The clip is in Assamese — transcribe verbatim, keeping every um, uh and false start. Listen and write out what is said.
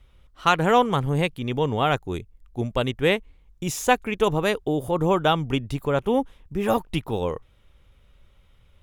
সাধাৰণ মানুহে কিনিব নোৱৰাকৈ কোম্পানীটোৱে ইচ্ছাকৃতভাৱে ঔষধৰ দাম বৃদ্ধি কৰাটো বিৰক্তিকৰ।